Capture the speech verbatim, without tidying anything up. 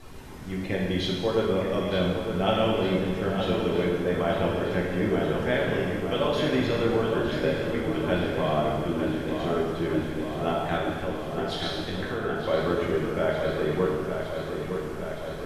You can be supportive of, of them, not only in terms of the way that they might help protect you and your family, but also these other workers that you depend upon, who deserve to not have health risks incurred by virtue of the fact that they work.